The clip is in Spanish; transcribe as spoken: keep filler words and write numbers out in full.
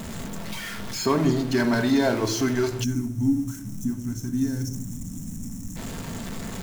Sony llamaría a los suyos Yellow Book y ofrecería este.